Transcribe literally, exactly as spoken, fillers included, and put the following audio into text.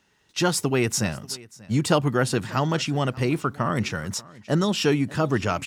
Just the way it sounds. You tell Progressive how much you want to pay for car insurance, and they'll show you coverage options